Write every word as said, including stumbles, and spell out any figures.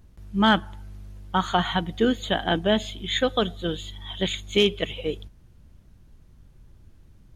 Мап, аха ҳабдуцәа абас ишыҟарҵоз ҳрыхьӡеит,- рҳәеит.